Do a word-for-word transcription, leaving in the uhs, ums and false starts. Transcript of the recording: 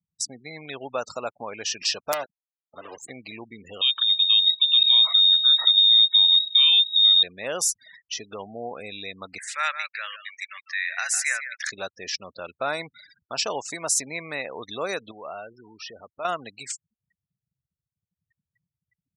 תסמינים נראו בהתחלה כמו אלה של שפעת, אבל הרופאים גילו במהרה למרס, שגרמו למגפה בעיקר במדינות אסיה בתחילת שנות האלפיים. מה שהרופאים הסינים עוד לא ידעו אז הוא שהפעם נגיף